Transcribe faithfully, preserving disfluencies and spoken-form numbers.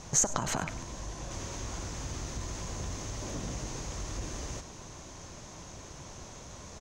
الثقافة.